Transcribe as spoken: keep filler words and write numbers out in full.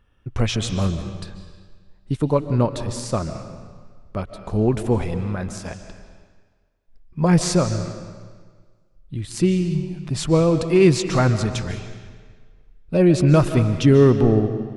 Precious moment. He forgot not his son, but called for him and said, "My son, you see, this world is transitory. There is nothing durable